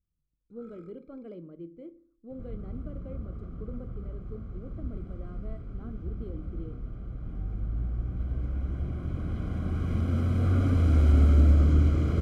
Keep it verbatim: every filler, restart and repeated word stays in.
உங்கள் விருப்பங்களை மதித்து உங்கள் நண்பர்கள் மற்றும் குடும்பத்தினருக்கும் ஊட்டமளிப்பதாக நான் உறுதியளிக்கிறேன்.